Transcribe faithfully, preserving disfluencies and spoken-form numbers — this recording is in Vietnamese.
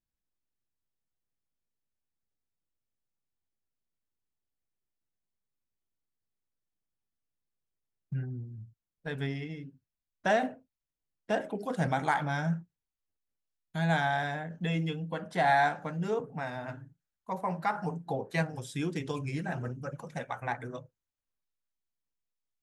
Ừ. Tại vì Tết Tết cũng có thể mặc lại mà, hay là đi những quán trà quán nước mà có phong cách một cổ trang một xíu thì tôi nghĩ là mình vẫn có thể mặc lại được.